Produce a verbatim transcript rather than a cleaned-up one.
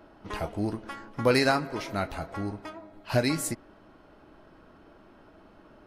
Thakur, Baliram Krishna Thakur, Hari Singh